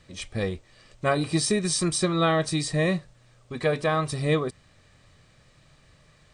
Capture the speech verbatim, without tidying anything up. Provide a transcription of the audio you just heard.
H P. Now you can see there's some similarities here. We go down to here, which